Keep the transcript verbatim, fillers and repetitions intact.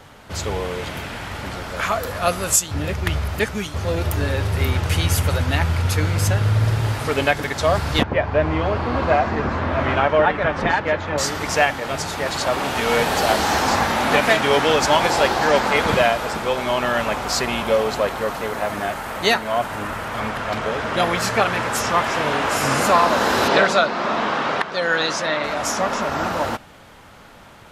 stores and things like that. How, uh, let's see, Nick, we, Nick, we included the, the piece for the neck too, you said? For the neck of the guitar? Yeah. Yeah, then the only thing with that is, I mean, I've already done some sketches. Exactly, I've done some sketches how we can do it. It's, um, it's definitely okay. doable as long as like you're okay with that as a building owner and like the city goes, like you're okay with having that yeah. coming off. And I'm, I'm good. No, we just got to make it structurally solid. There's a, there is a, a structural member.